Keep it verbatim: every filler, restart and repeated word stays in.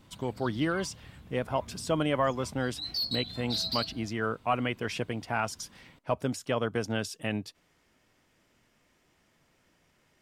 School. For years, they have helped so many of our listeners make things much easier, automate their shipping tasks, help them scale their business, and